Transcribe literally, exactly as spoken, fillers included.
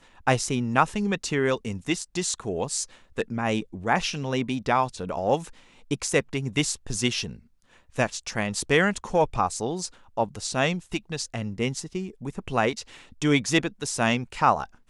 I see nothing material in this discourse that may rationally be doubted of, excepting this position, that transparent corpuscles of the same thickness and density with a plate do exhibit the same colour,